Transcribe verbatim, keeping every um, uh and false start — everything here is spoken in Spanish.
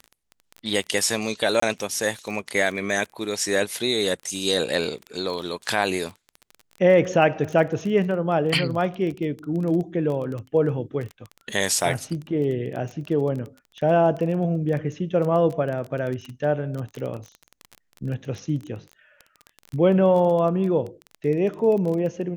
Y aquí hace muy calor, entonces como que a mí me da curiosidad el frío y a ti el, el, lo, lo cálido. Exacto, exacto. Sí, es normal, es normal que, que- que uno busque lo- los polos opuestos. Exacto. Así que, así que bueno, ya tenemos un viajecito armado para, para visitar nuestros, nuestros sitios. Bueno, amigo, te dejo, me voy a hacer